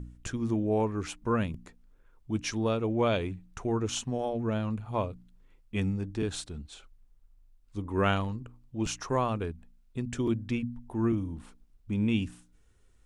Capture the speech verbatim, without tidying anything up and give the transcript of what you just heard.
to the water's brink, which led away toward a small round hut in the distance. The ground was trodden into a deep groove beneath